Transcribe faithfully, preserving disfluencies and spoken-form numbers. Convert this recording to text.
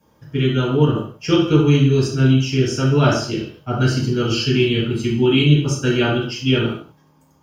В переговорах четко выявилось наличие согласия относительно расширения категории непостоянных членов.